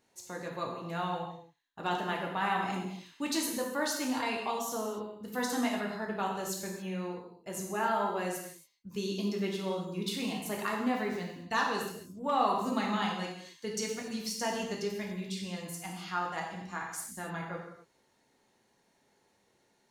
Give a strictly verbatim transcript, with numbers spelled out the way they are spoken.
of what we know about the microbiome, and which is the first thing I also, the first time I ever heard about this from you as well was the individual nutrients. Like I've never even, that was, whoa, blew my mind. Like the different, you've studied the different nutrients and how that impacts the micro.